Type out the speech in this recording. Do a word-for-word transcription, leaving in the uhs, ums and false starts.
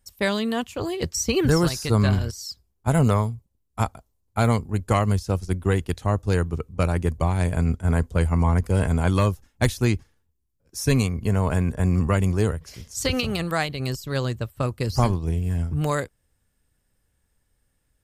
fairly naturally? It seems like some, it does. I don't know. I I don't regard myself as a great guitar player, but but I get by, and, and I play harmonica, and I love actually singing, you know, and, and writing lyrics. It's singing and writing is really the focus. Probably, yeah. More